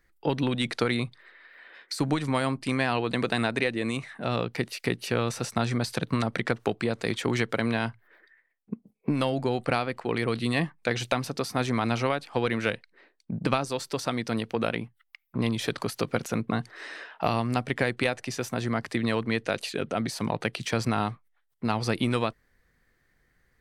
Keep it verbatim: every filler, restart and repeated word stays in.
od ľudí, ktorí sú buď v mojom týme, alebo nebuď aj nadriadení, keď, keď sa snažíme stretnúť napríklad po piatej, čo už je pre mňa no-go práve kvôli rodine, takže tam sa to snažím manažovať. Hovorím, že dva zo sto sa mi to nepodarí. Není všetko sto percent. Um, napríklad aj piatky sa snažím aktívne odmietať, aby som mal taký čas na naozaj inovať.